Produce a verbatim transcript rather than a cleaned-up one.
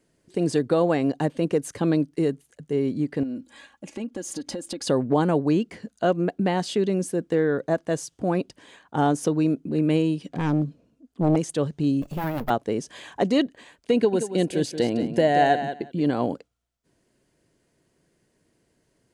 things are going. I think it's coming. It, the you can. I think the statistics are one a week of mass shootings that they're at this point. Uh, so we we may um, we may still be hearing about these. I did think it was, it was interesting, interesting that, that you know.